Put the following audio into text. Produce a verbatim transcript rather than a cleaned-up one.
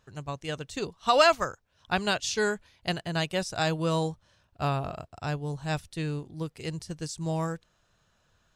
about the other two. However, I'm not sure, and, and I guess I will uh, I will have to look into this more.